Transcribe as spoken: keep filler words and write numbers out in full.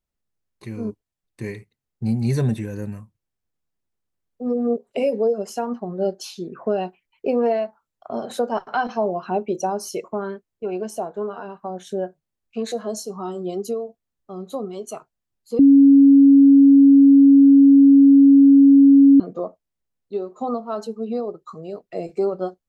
嗯就对你你怎么觉得呢？嗯，诶，我有相同的体会，因为呃，说到爱好，我还比较喜欢有一个小众的爱好是，平时很喜欢研究，嗯、做美甲。有空的话就会约我的朋友，哎，给我的